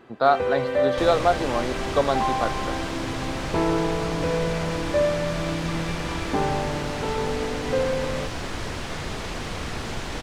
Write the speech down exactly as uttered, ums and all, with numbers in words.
La institució del matrimoni com a antipàtica.